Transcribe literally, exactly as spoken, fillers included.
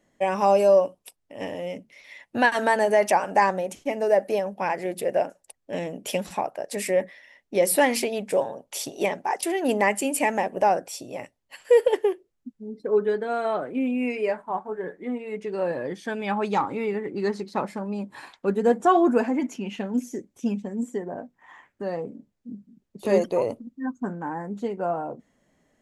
然后又嗯，慢慢的在长大，每天都在变化，就觉得嗯挺好的，就是也算是一种体验吧，就是你拿金钱买不到的体验。嗯，是我觉得孕育也好，或者孕育这个生命，然后养育一个一个小生命，我觉得造物主还是挺神奇，挺神奇的。对，学校对对。是很难这个。